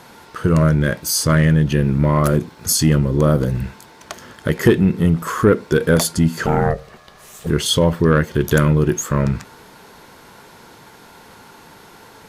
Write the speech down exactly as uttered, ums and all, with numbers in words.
put on that CyanogenMod C M eleven. I couldn't encrypt the S D card. There's software I could have downloaded from